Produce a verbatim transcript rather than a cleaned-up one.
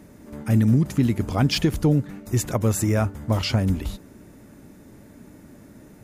Eine mutwillige Brandstiftung ist aber sehr wahrscheinlich.